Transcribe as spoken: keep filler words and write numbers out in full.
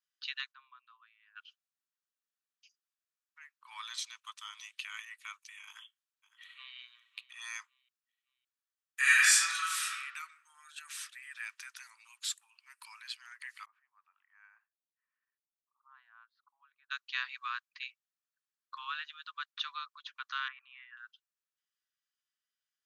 चीज एकदम बंद हो गई है यार। कॉलेज ने पता नहीं क्या ये कर दिया है कि ऐसा जो फ्रीडम और जो फ्री रहते थे हम लोग स्कूल में, कॉलेज में आके काफी बदल गया है। हाँ यार, स्कूल की तो क्या ही बात थी, कॉलेज में तो बच्चों का कुछ पता ही नहीं है यार।